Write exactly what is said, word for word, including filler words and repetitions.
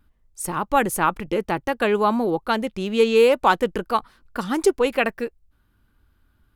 சாப்பாடு சாப்ட்டுட்டு தட்ட கழுவாம உக்காந்து டிவியையே பாத்துட்டு இருக்கான், காஞ்சு போய் கெடக்கு.